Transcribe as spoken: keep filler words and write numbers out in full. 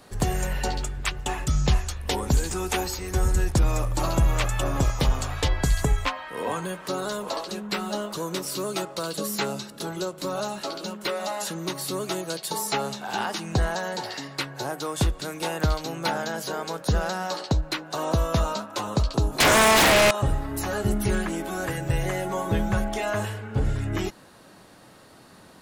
오늘도 다시 너를 떠 오늘 밤 고민 속에 빠졌어 둘러봐 침묵 속에 갇혔어 아직 난 하고 싶은 게 너무 많아서 못 자 따뜻한 이불에 내 몸을 맡겨